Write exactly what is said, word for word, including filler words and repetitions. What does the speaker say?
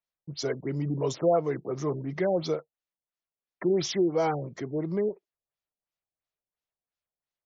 Cioè, che mi dimostrava il padrone di casa, cresceva anche per me